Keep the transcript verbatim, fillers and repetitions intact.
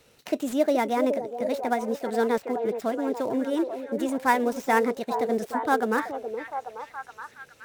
kritisiere ja gerne Gerichte, weil sie nicht so besonders gut mit Zeugen und so umgehen. In diesem Fall muss ich sagen, hat die Richterin das super gemacht.